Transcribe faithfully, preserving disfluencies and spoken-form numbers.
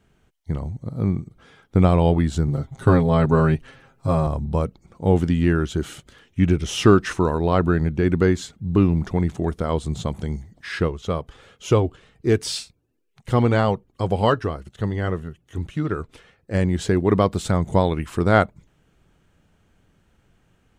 You know, and they're not always in the current library, uh, but over the years, if you did a search for our library in a database, boom, twenty-four thousand something shows up. So it's coming out of a hard drive. It's coming out of a computer. And you say, what about the sound quality for that?